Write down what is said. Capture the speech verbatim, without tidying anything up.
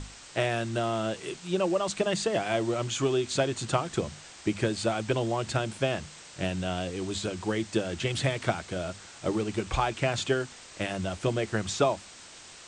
And, uh, it, you know, what else can I say? I, I'm just really excited to talk to him because uh, I've been a longtime fan. And uh, it was a great uh, James Hancock, uh, a really good podcaster and uh, filmmaker himself.